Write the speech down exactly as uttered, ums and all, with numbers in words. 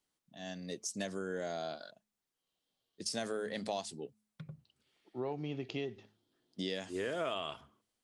and it's never uh, it's never impossible. Roll me the kid. Yeah. Yeah.